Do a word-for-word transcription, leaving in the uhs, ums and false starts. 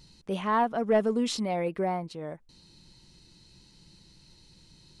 They have a revolutionary grandeur.